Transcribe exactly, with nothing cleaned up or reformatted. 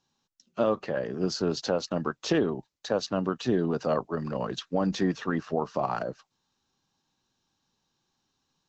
Okay, this is test number two. Test number two without room noise. One, two, three, four, five.